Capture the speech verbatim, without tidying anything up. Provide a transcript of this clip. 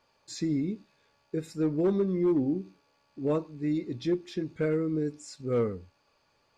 See if the woman knew what the Egyptian pyramids were.